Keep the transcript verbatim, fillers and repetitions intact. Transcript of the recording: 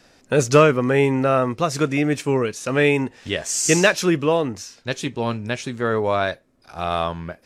That's dope. I mean, um, plus you've got the image for it. I mean, yes, you're naturally blonde. Naturally blonde, naturally very white. Um,